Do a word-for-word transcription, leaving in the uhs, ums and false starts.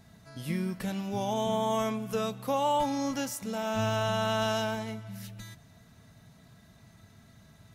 You can warm the coldest life.